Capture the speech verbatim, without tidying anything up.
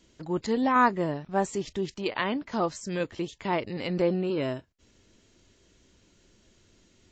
gute Lage, was sich durch die Einkaufsmöglichkeiten in der Nähe